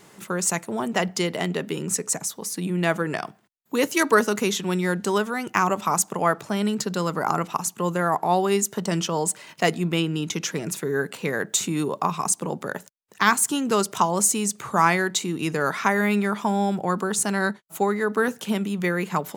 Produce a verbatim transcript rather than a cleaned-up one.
for a second one that did end up being successful, so you never know. With your birth location, when you're delivering out of hospital or planning to deliver out of hospital, there are always potentials that you may need to transfer your care to a hospital birth. Asking those policies prior to either hiring your home or birth center for your birth can be very helpful.